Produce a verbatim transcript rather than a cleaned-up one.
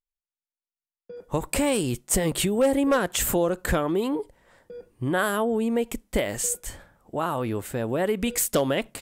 Okay, thank you very much for coming. Now we make a test. Wow, you have a very big stomach.